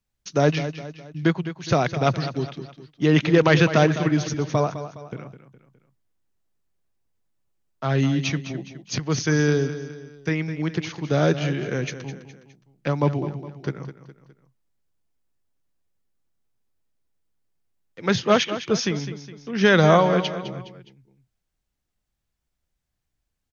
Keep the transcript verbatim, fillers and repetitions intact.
cidade, um beco, sei lá, que dá pro esgoto. E ele queria mais detalhes sobre isso, você deu que falar. Aí, tipo, se você tem muita dificuldade, é, tipo, é uma boa, entendeu? Mas eu acho que, tipo assim, no geral, é tipo...